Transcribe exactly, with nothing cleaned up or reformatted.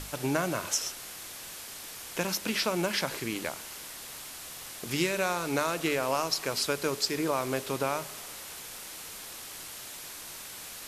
na nás. Teraz prišla naša chvíľa. Viera, nádej a láska svätého Cyrila a Metoda